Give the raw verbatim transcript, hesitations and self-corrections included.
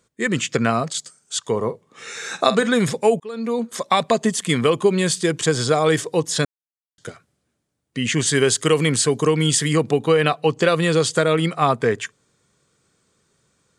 Je mi čtrnáct, skoro, a bydlím v Oaklandu, v apatickém velkoměstě přes záliv od Senska. Píšu si ve skrovném soukromí svýho pokoje na otravně zastaralým átéčku.